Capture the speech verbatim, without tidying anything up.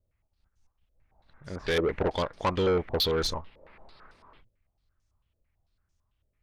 En serio, ¿por cu- cuándo pasó eso?